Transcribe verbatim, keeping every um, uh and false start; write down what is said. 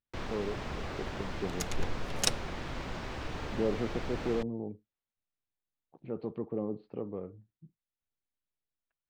Agora já tô procurando, já tô procurando outro trabalho.